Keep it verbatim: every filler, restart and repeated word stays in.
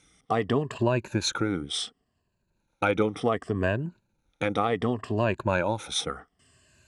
I don't like this cruise. I don't like the men, and I don't like my officer.